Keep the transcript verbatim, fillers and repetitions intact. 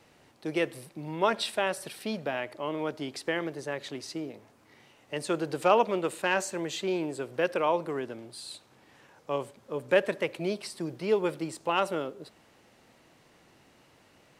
to get much faster feedback on what the experiment is actually seeing. And so the development of faster machines, of better algorithms, of, of better techniques to deal with these plasma